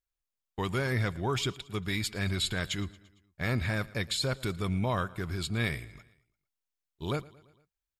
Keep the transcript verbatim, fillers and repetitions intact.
For they have worshipped the beast and his statue, and have accepted the mark of his name. Let